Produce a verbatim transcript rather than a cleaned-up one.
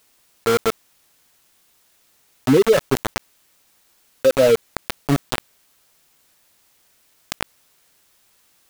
maybe